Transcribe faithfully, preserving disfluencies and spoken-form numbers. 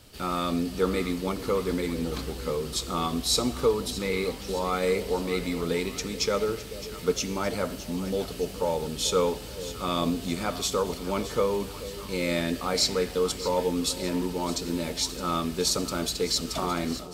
Um, there may be one code, there may be multiple codes. Um, some codes may apply or may be related to each other, but you might have multiple problems. So um, you have to start with one code and isolate those problems and move on to the next. Um, this sometimes takes some time.